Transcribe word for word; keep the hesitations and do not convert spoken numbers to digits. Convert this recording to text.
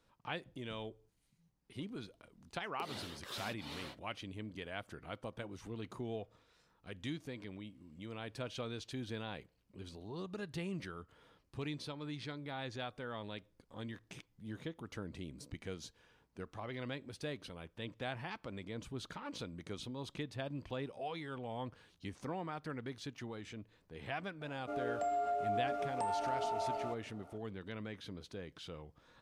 I, you know, he was Ty Robinson was exciting to me watching him get after it. I thought that was really cool. I do think, and we, you and I touched on this Tuesday night, there's a little bit of danger putting some of these young guys out there on like on your your kick return teams because they're probably going to make mistakes, and I think that happened against Wisconsin because some of those kids hadn't played all year long. You throw them out there in a big situation. They haven't been out there in that kind of a stressful situation before, and they're going to make some mistakes. So